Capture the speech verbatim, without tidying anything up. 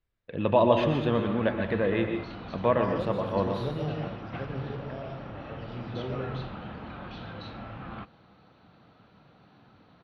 اللي بقلشوه زي ما بنقول احنا كده ايه، بره المسابقه خالص. اسبانيا اسبانيا فرقه، يعني دولة